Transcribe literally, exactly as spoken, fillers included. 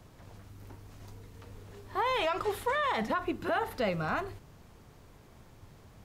Hey, Uncle Fred! Happy birthday, man!